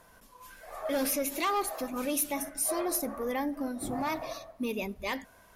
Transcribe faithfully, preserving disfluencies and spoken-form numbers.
Los estragos terroristas solo se podrán consumar mediante actos